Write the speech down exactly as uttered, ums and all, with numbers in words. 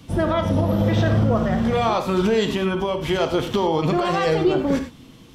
На вас будут пешеходы. Здравствуйте, женщины, пообщаться, что вы, ну, ну конечно.